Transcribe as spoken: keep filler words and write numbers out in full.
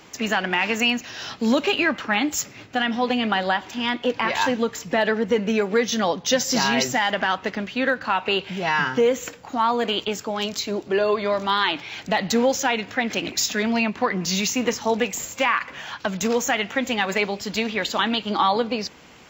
out of magazines. Look at your print that I'm holding in my left hand. It actually yeah. looks better than the original, just as you said about the computer copy. Yeah. This quality is going to blow your mind. That dual-sided printing, extremely important. Did you see this whole big stack of dual-sided printing I was able to do here? So I'm making all of these